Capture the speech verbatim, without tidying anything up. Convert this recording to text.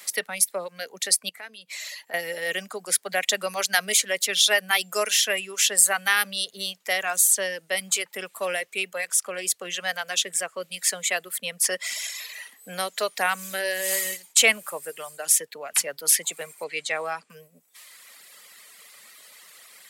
Jesteście Państwo uczestnikami rynku gospodarczego. Można myśleć, że najgorsze już za nami i teraz będzie tylko lepiej, bo jak z kolei spojrzymy na naszych zachodnich sąsiadów, Niemcy, no to tam cienko wygląda sytuacja, dosyć bym powiedziała